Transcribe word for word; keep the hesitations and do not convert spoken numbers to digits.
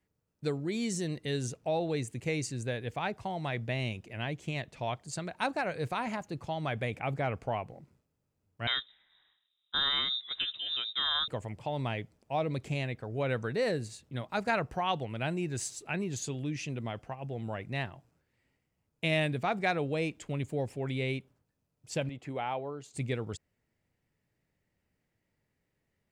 the reason is always the case is that if I call my bank and I can't talk to somebody, I've got to, if I have to call my bank, I've got a problem, right? Or if I'm calling my auto mechanic or whatever it is, you know, I've got a problem and I need a, I need a solution to my problem right now. And if I've got to wait twenty-four, forty-eight, seventy-two hours to get a response,